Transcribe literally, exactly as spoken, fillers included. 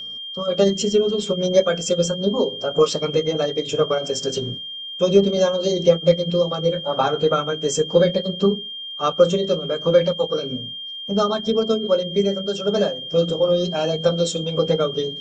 তো এটা ইচ্ছে ছিল যে সুইমিং এ পার্টিসিপেশন নিবো, তারপর সেখান থেকে লাইফে কিছুটা করার চেষ্টা ছিল। যদিও তুমি জানো যে এই গেমটা কিন্তু আমাদের আহ, ভারতে বা আমাদের দেশে খুব একটা কিন্তু আহ, প্রচলিত নয় বা খুব একটা পপুলার নয়। কিন্তু আমার কি বলতো, ওই অলিম্পিক দেখতাম তো ছোটবেলায়, তো যখন ওই আহ, দেখতাম যে সুইমিং করতে কাউকে,